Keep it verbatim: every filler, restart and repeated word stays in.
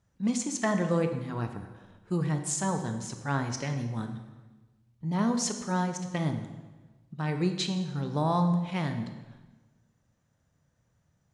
Missus van der Luyden, however, who had seldom surprised anyone, now surprised Ben by reaching her long hand